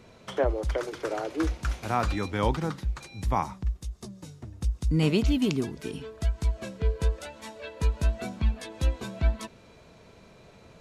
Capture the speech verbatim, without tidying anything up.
Čemu, o čemu se radi? Radio Beograd dva. Nevidljivi ljudi.